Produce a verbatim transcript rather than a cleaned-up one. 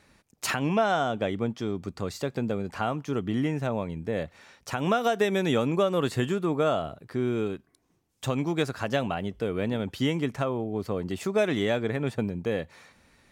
장마가 이번 주부터 시작된다고 해서 다음 주로 밀린 상황인데 장마가 되면 연관으로 제주도가 그 전국에서 가장 많이 떠요. 왜냐하면 비행기를 타고서 이제 휴가를 예약을 해놓으셨는데